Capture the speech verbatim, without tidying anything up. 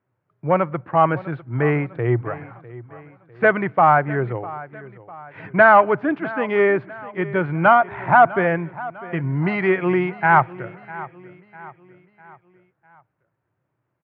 One of the promises made to Abraham. seventy-five years old. Now, what's interesting is it does not happen immediately after.